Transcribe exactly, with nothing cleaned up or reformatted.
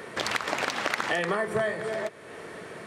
And my friends,